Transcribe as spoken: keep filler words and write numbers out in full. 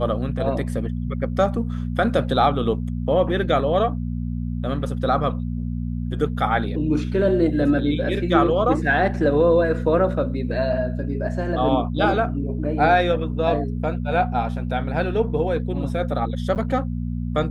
ورا وانت اللي اه. تكسب الشبكه بتاعته، فانت بتلعب له لوب، فهو بيرجع لورا. تمام، بس بتلعبها بدقه عاليه، المشكله ان لما تخليه بيبقى يرجع فيه لورا. ساعات لو هو واقف ورا فبيبقى فبيبقى سهله اه بالنسبه لا له لا، انه يروح جاي ايوه يفتح. بالظبط، فانت لا، عشان تعملها له لوب هو يكون اه. مسيطر على الشبكه. فانت